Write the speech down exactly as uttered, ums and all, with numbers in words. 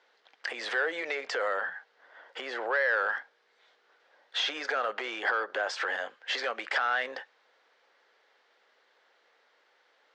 He's very unique to her. He's rare. She's going to be her best for him. She's going to be kind.